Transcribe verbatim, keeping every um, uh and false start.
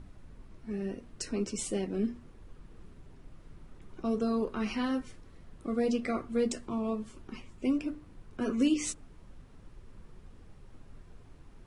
uh, twenty-seven. Although I have already got rid of, I think, at least